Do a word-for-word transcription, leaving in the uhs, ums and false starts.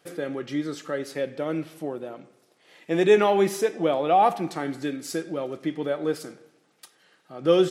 them what Jesus Christ had done for them. And they didn't always sit well. It oftentimes didn't sit well with people that listened. Uh, those